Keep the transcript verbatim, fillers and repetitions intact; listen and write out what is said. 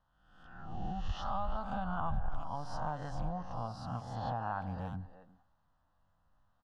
Hubschrauber können auf den Ausfall des Motors mit sicher landen.